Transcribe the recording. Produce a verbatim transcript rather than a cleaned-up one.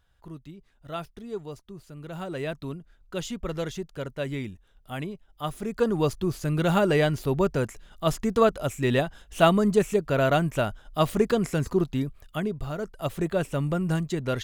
कृती राष्ट्रीय वस्तू संग्रहालयातून कशी प्रदर्शित करता येईल आणि आफ्रिकन वस्तू संग्रहालयांसोबतच अस्तित्वात असलेल्या सामंजस्य करारांचा आफ्रिकन संस्कृती आणि भारत आफ्रिका संबंधांचे दर्शन